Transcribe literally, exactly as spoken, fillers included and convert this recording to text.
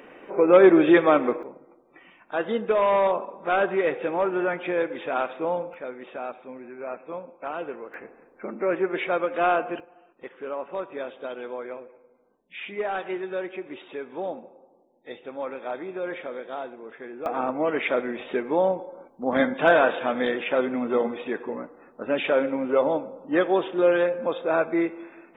خدای روزی من بکن. از این دعا بعضی احتمال دادن که بیست و هفتم شب بیست و هفتم روز بیست و هفتم قدر باشه، چون راجع به شب قدر اختلافاتی هست در روایات. شیعه عقیده داره که بیست و سوم احتمال قوی داره شب قدر باشه، لذا اعمال شب بیست و سوم مهمتر از همه شب نوزدهم و بیست و یکم. مثلا شب نوزدهم یه غسل داره مستحبی،